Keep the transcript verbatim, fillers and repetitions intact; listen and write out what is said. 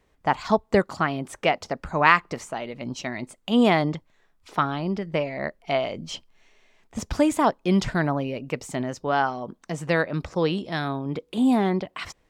that help their clients get to the proactive side of insurance and find their edge. This plays out internally at Gibson as well, as they're employee-owned and have